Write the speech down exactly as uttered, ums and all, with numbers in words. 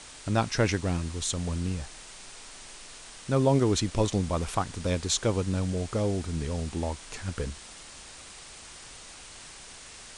and that treasure ground was somewhere near. No longer was he puzzled by the fact that they had discovered no more gold in the old log cabin.